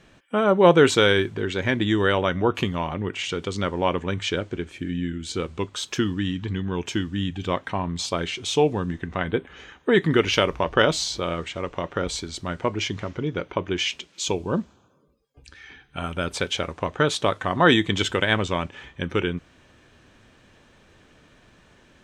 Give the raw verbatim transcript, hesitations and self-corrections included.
Uh, well, there's a there's a handy U R L I'm working on, which uh, doesn't have a lot of links yet, but if you use uh, books to read, numeral to read dot com slash soulworm, you can find it. Or you can go to Shadowpaw Press. Uh, Shadowpaw Press is my publishing company that published Soulworm. Uh, that's at shadowpaw press dot com. Or you can just go to Amazon and put in